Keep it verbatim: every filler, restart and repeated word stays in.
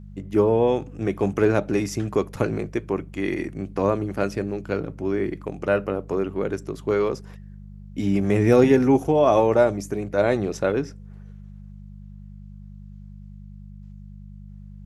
Yo me compré la Play cinco actualmente porque en toda mi infancia nunca la pude comprar para poder jugar estos juegos y me doy el lujo ahora a mis treinta años, ¿sabes?